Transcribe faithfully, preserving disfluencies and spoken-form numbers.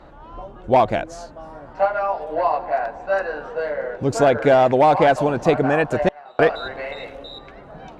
Wildcats. Timeout Wildcats. That is there. Looks like uh, the Wildcats want to take a minute to think about it.